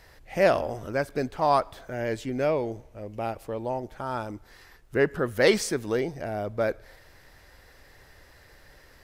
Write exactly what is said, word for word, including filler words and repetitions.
hell. And that's been taught, uh, as you know, uh, by, for a long time, very pervasively, uh, but